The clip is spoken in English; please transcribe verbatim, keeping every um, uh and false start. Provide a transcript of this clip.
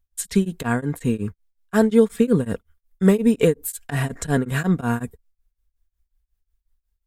identity guarantee, and you'll feel it. Maybe it's a head-turning handbag,